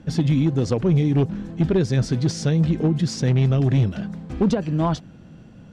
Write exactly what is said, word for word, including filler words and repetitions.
de idas ao banheiro e presença de sangue ou de sêmen na urina. O diagnóstico